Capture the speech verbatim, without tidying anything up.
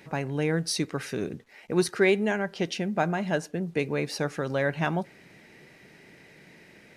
by Laird Superfood. It was created in our kitchen by my husband, big wave surfer Laird Hamilton.